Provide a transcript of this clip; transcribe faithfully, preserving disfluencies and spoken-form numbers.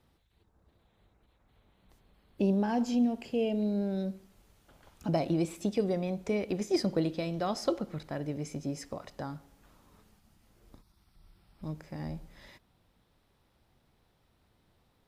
Immagino che, mm, vabbè, i vestiti ovviamente, i vestiti sono quelli che hai indosso o puoi portare dei vestiti di scorta? Ok.